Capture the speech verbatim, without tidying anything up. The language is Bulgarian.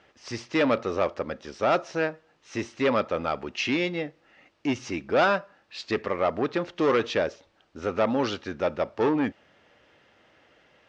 Системата за автоматизация, системата на обучение. И сега ще проработим вторую часть, за да можете да допълнить